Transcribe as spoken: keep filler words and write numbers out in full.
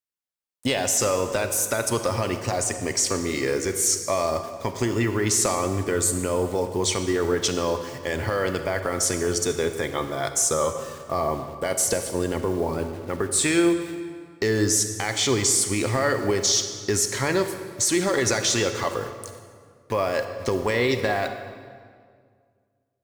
Yeah, so that's that's what the Honey Classic mix for me is. It's uh, completely resung. There's no vocals from the original, and her and the background singers did their thing on that. So um, that's definitely number one. Number two is actually Sweetheart, which is kind of Sweetheart is actually a cover, but the way that